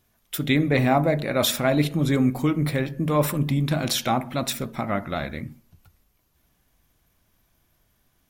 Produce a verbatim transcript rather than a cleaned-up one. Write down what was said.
Zudem beherbergt er das Freilichtmuseum Kulm-Keltendorf und diente als Startplatz für Paragliding.